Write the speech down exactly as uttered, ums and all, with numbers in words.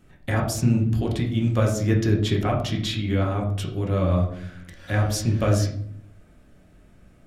Erbsenproteinbasierte Cevapcici gehabt oder Erbsenbasierte.